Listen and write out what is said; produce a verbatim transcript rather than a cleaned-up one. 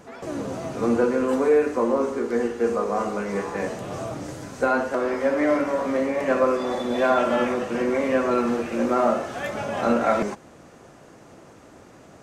منزل الأمير قبول के बहस से भगवान बनी रहते हैं साथ जमीन المؤمنين والمؤمنات والمسلمين والمسلمات